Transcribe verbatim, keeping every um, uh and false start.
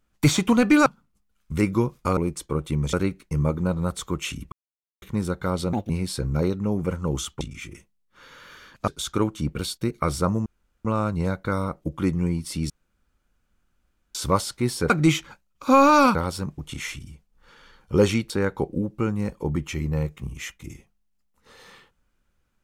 Ty jsi tu nebyla. Viggo, Alois proti Rick i Magnar nadskočí. Všechny zakázané knihy se najednou vrhnou z potíži. A skroutí prsty a zamumlá nějaká uklidňující svazky se, a když rázem utiší. Leží se jako úplně obyčejné knížky.